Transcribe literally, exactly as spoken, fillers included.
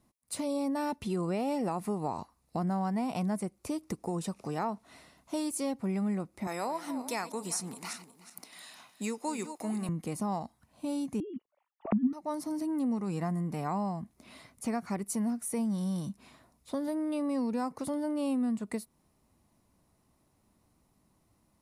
최예나 비오의 러브워, 워너원의 에너제틱 듣고 오셨고요. 헤이즈의 볼륨을 높여요 함께하고 계십니다. 육오육공님께서 헤이디 학원 선생님으로 일하는데요. 제가 가르치는 학생이 선생님이 우리 학교 선생님이면 좋겠어요.